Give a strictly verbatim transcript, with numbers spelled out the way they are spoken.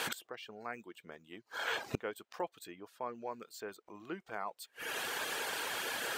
expression language menu and go to property, you'll find one that says loop out